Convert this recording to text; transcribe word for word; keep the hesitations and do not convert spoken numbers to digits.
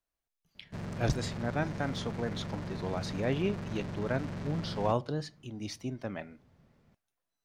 Es designaran tant suplents com titulars hi hagi i actuaran uns o altres indistintament.